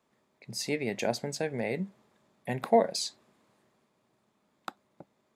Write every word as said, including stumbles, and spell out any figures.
You can see the adjustments I've made, and chorus.